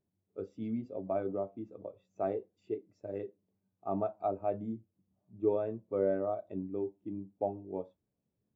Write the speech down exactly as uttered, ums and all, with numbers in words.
a series of biographies about Syed Sheikh Syed Ahmad Al-Hadi, Joan Pereira and Low Kim Pong was